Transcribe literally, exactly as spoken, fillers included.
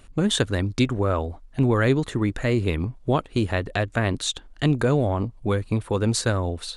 Most of them did well and were able to repay him what he had advanced and go on working for themselves.